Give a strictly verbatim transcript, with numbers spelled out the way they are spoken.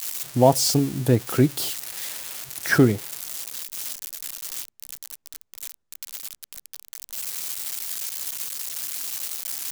Watson ve Crick, Curie.